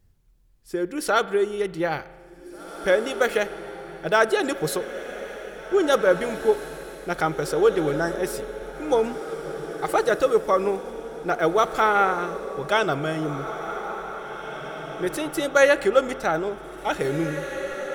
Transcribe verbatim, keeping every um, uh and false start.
sɛ edu saa bere yi yɛ a pani bɛhwɛ adagye ni poso wonya baabi mpo na kampɛsɛ wode wo nan asi mmom afagya to bepɔ no na ɛwa paa wɔ Ghana man yi mu ne tenten bɛyɛ kilomita no ahanum